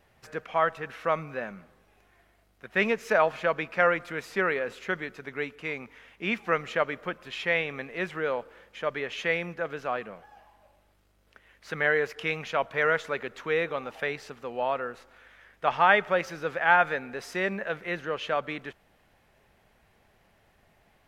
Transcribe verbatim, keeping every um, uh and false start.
departed from them. The thing itself shall be carried to Assyria as tribute to the great king. Ephraim shall be put to shame, and Israel shall be ashamed of his idol. Samaria's king shall perish like a twig on the face of the waters. The high places of Aven, the sin of Israel, shall be destroyed.